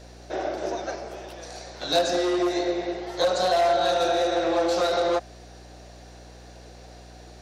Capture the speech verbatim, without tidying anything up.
التي قتل